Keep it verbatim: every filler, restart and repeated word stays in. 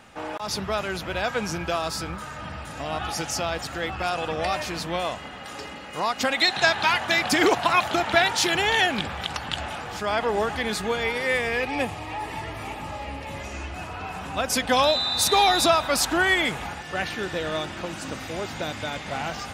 Dawson brothers, but Evans and Dawson on opposite sides. Great battle to watch as well. Rock trying to get that back. They do, off the bench and in. Schreiber working his way in. Lets it go. Scores off a screen. Pressure there on Coates to force that bad pass.